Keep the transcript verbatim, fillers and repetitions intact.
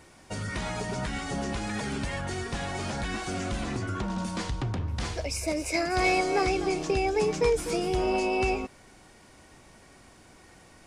For some time I've been feeling fancy.